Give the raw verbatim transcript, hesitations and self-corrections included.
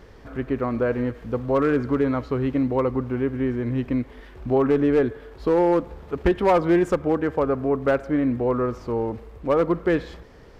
cricket on that, and if the bowler is good enough, so he can bowl a good deliveries and he can bowl really well. So the pitch was very supportive for the both batsmen and bowlers, so was a good pitch.